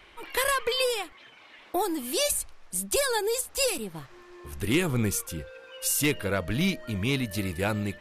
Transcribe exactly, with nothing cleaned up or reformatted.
корабле. Он весь сделан из дерева. В древности все корабли имели деревянный